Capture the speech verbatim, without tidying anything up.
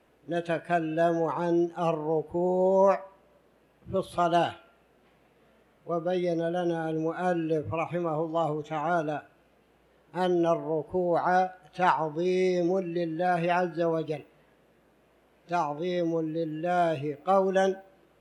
نتكلم عن الركوع في الصلاة. وبين لنا المؤلف رحمه الله تعالى أن الركوع تعظيم لله عز وجل، تعظيم لله قولا